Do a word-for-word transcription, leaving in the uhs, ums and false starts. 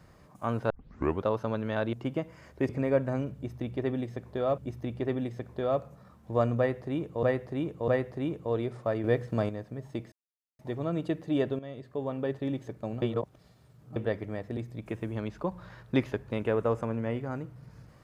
Answer बताओ समझ में आ रही है, ठीक है। तो लिखने का ढंग इस तरीके से भी लिख सकते हो आप, इस तरीके से भी लिख सकते हो आप, वन बाई थ्री और बाई थ्री और बाई थ्री और ये फाइव एक्स माइनस में सिक्स। देखो ना नीचे थ्री है तो मैं इसको वन बाई थ्री लिख सकता हूँ ना ब्रैकेट में, ऐसे इस तरीके से भी हम इसको लिख सकते हैं। क्या बताओ समझ में आई कहानी।